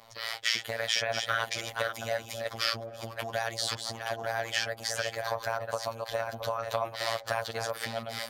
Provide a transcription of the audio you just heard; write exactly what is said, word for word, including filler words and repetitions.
Sikeresen átlépett ilyen típusú kulturális, szubkulturális regisztereket, határokat, amikre utaltam. Tehát, hogy ez a film